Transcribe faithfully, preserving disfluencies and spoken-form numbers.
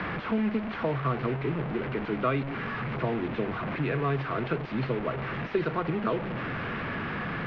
衝擊創下有紀錄以嚟嘅最低，放完綜合 P M I 產出指數為四十八點九。